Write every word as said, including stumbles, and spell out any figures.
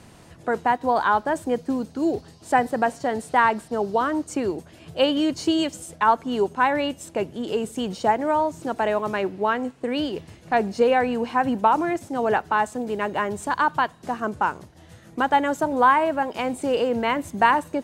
Perpetual Altas nga two two, San Sebastian Stags nga one two, A U Chiefs, L P U Pirates kag E A C Generals nga pareho nga may one three, kag J R U Heavy Bombers nga wala pasang dinagan sa apat ka hampang. Matanaw sang live ang N C A A Men's Basketball